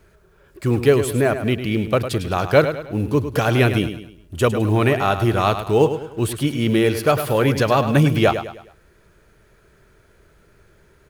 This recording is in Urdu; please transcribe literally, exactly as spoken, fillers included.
کیونکہ اس نے اپنی ٹیم پر چلا کر ان کو گالیاں دیں جب انہوں نے آدھی رات کو اس کی ای میلز کا فوری جواب نہیں دیا۔